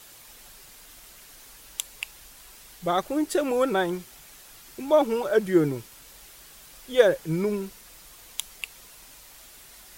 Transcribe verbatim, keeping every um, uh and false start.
Baako nkyɛmu nan, mmɔ ho aduonu, yɛ num.